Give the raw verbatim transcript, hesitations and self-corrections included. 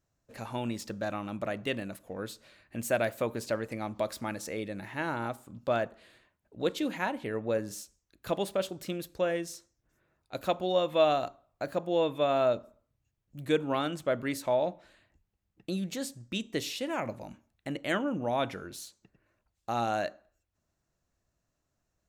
cojones to bet on them, but I didn't, of course. Instead, I focused everything on Bucks minus eight and a half. But what you had here was a couple special teams plays, a couple of uh, a couple of uh, good runs by Breece Hall, and you just beat the shit out of them. And Aaron Rodgers, uh,